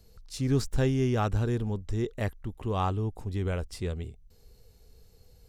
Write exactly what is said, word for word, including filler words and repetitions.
চিরস্থায়ী এই আঁধারের মধ্যে এক টুকরো আলো খুঁজে বেড়াচ্ছি আমি।